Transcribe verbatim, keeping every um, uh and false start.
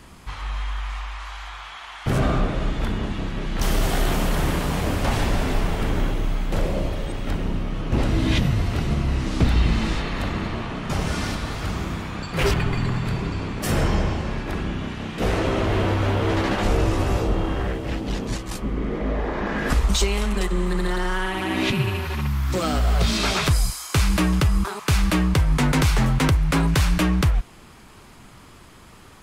Jam the night club.